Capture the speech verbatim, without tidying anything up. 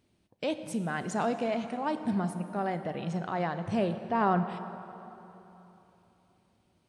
etsimään, isä oikein ehkä laittamaan sinne kalenteriin sen ajan, että hei, tää on